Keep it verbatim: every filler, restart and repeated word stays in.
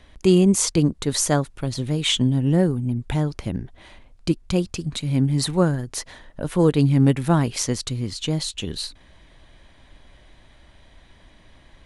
The instinct of self-preservation alone impelled him, dictating to him his words, affording him advice as to his gestures.